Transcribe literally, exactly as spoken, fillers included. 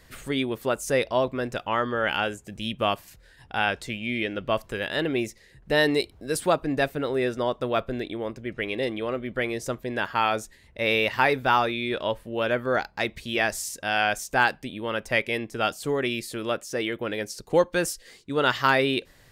free with, let's say, augmented armor as the debuff uh, to you and the buff to the enemies, then this weapon definitely is not the weapon that you want to be bringing in. You want to be bringing something that has a high value of whatever I P S uh, stat that you want to take into that sortie. So let's say you're going against the Corpus, you want a high